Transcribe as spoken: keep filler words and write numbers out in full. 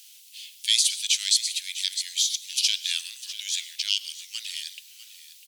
Faced with the choice between having your school shut down or losing your job on the one hand,